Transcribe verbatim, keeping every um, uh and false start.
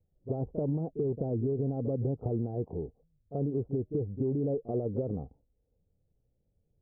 वास्तवमा एउटा योजनाबद्ध खलनायक हो अनि उसले त्यस जोडीलाई अलग गर्न